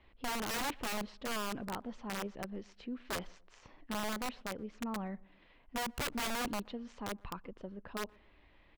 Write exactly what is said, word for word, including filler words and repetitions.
He had on a fold stone about the size of his two fists, and another slightly smaller, and had put one in each of the side pockets of the coat.